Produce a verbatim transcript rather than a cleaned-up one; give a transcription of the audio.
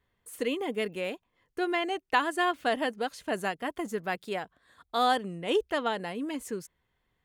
سری نگر گئے تو میں نے تازہ فرحت بخش فضا کا تجربہ کیا اور نئی توانائی محسوس کی۔